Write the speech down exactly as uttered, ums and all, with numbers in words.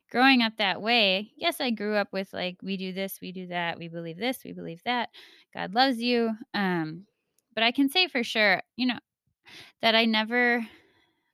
growing up that way, yes, I grew up with, like, "We do this, we do that, we believe this, we believe that, God loves you," um, but I can say for sure, you know, that I never